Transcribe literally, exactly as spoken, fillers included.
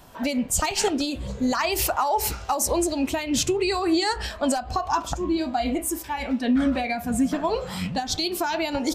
Wir zeichnen die live auf aus unserem kleinen Studio hier, unser Pop-Up-Studio bei Hitzefrei und der Nürnberger Versicherung. Da stehen Fabian und ich